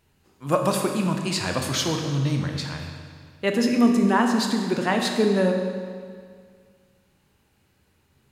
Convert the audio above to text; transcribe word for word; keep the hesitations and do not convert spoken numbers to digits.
Wat, wat voor iemand is hij? Wat voor soort ondernemer is hij? Ja, het is iemand die na zijn studie bedrijfskunde